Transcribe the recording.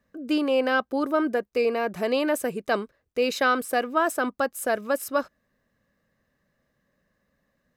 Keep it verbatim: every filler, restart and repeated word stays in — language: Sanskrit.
तद्दिनेन पूर्वं दत्तेन धनेन सहितं तेषां सर्वा सम्पत् सर्वस्वः